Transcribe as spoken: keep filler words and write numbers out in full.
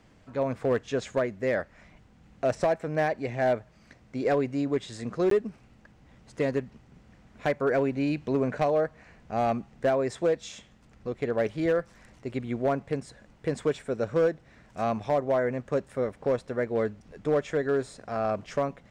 going for it just right there. Aside from that, you have the L E D, which is included, standard Hyper L E D, blue in color, um, Valley switch located right here. They give you one pin, pin switch for the hood, um, hardwire and input for, of course, the regular door triggers, um, trunk,